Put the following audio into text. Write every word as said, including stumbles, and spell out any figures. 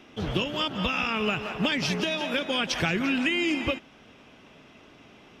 Deu uma bala, mas deu um rebote, caiu limpa.